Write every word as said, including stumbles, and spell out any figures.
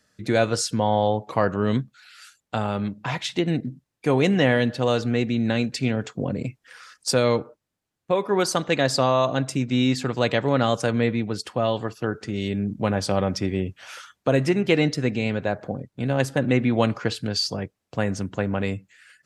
We do have a small card room. Um, I actually didn't go in there until I was maybe nineteen or twenty. So poker was something I saw on T V, sort of like everyone else. I maybe was twelve or thirteen when I saw it on T V, but I didn't get into the game at that point. You know, I spent maybe one Christmas like playing some play money